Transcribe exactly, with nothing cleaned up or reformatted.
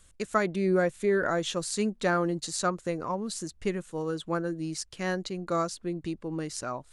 If I do, I fear I shall sink down into something almost as pitiful as one of these canting, gossiping people myself.